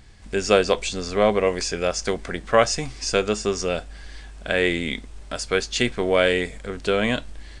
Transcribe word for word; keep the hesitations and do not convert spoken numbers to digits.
there's those options as well, but obviously they're still pretty pricey. So this is a, a I suppose cheaper way of doing it.